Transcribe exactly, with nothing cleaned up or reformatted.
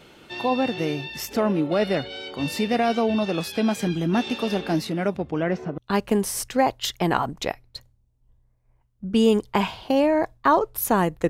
Cover de Stormy Weather, considerado uno de los temas emblemáticos del cancionero popular estadounidense. I can stretch an object. Being a hair outside the